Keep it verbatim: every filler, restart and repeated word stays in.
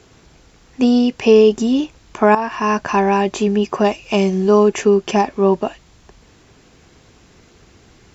Lee Peh Gee Prabhakara Jimmy Quek and Loh Choo Kiat Robert